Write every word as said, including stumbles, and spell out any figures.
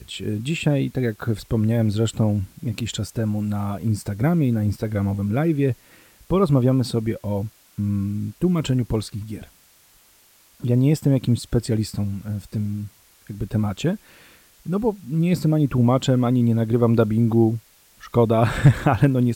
Dzisiaj, tak jak wspomniałem zresztą jakiś czas temu na Instagramie i na instagramowym live'ie, porozmawiamy sobie o mm, tłumaczeniu polskich gier. Ja nie jestem jakimś specjalistą w tym jakby temacie, no bo nie jestem ani tłumaczem, ani nie nagrywam dubbingu, szkoda, ale no nie,